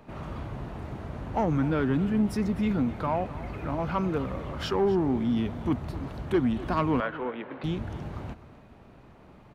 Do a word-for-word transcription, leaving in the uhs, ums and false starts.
澳门的人均 G D P 很高，然后他们的收入也不对比大陆来说也不低。